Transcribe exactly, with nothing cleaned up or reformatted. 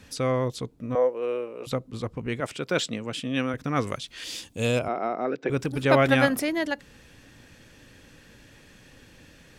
co, co no, zapobiegawcze też nie, właśnie nie wiem jak to nazwać, a, ale tego typu no, działania... Prewencyjne dla...